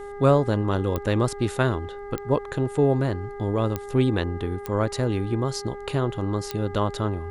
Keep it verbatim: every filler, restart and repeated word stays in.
Well then, my lord, they must be found. But what can four men, or rather three men, do? For I tell you, you must not count on Monsieur d'Artagnan.